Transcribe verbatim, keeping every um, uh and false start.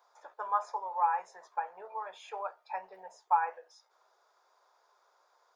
Most of the muscle arises by numerous short tendinous fibers.